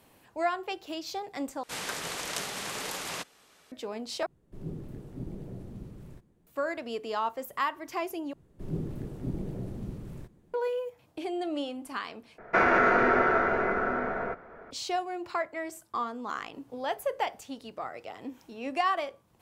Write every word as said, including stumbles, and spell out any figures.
We're on vacation until join show. Prefer to be at the office advertising your in the meantime. Showroom partners online. Let's hit that tiki bar again. You got it.